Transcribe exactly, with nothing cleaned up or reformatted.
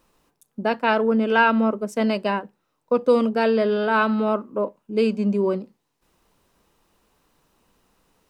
Dakar woni laamorgo Sénégal ko toon galle laamorɗo leydi ndi woni.